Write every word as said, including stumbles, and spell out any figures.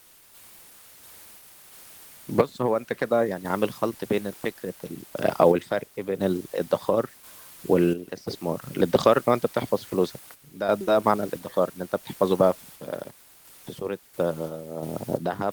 بُص، هو أنت كده يعني عامل خَلْط بين الفكرة ال أو الفرق بين الإدّخار والإستثمار. الإدّخار إن هو أنت بتحفظ فلوسك، ده ده معنى الإدّخار، إن أنت بتحفظه بقى في في صورة دهب